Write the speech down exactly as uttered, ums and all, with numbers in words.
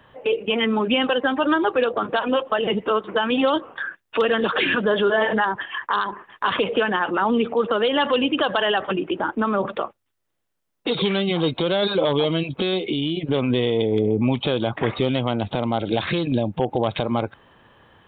que vienen muy bien para San Fernando, pero contando cuáles de todos sus amigos fueron los que nos ayudaron a, a, a gestionarla. Un discurso de la política para la política. No me gustó. Es un año electoral, obviamente, y donde muchas de las cuestiones van a estar mar la agenda un poco va a estar marcada